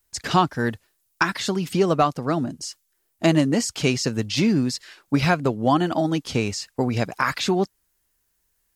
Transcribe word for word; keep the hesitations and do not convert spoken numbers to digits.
conquered actually feel about the Romans. And in this case of the Jews, we have the one and only case where we have actual